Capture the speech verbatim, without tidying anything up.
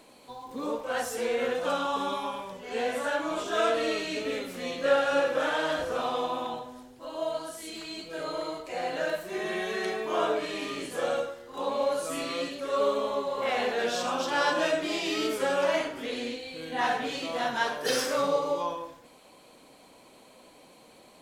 Pour passer le temps, les amours jolis d'une fille de vingt ans, aussitôt qu'elle fut promise, aussitôt elle changea de mise, elle prit l'habit d'un matelot.